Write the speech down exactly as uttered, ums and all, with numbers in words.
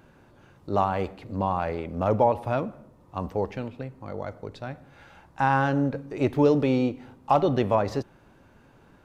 like my mobile phone, unfortunately, my wife would say, and it will be other devices.